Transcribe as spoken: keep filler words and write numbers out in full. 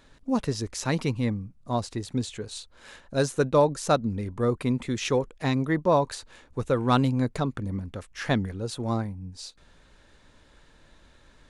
"What is exciting him?" asked his mistress, as the dog suddenly broke into short, angry barks with a running accompaniment of tremulous whines.